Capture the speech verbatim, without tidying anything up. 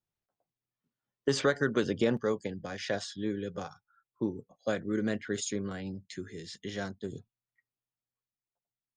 This record was again broken by Chasselu-Lebas, who applied rudimentary streamlining to his Gentoo.